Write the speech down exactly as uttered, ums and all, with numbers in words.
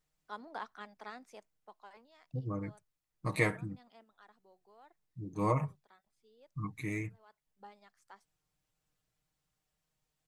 kamu nggak akan transit. Pokoknya oh, ikut Oke, okay, oke. Okay. Yang emang arah Bogor. Bogor. Transit. Oke. Okay. Lewat banyak stasiun.